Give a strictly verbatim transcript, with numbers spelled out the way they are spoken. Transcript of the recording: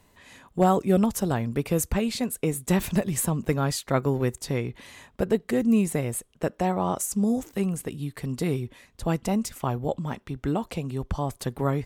Well, you're not alone, because patience is definitely something I struggle with too. But the good news is that there are small things that you can do to identify what might be blocking your path to growth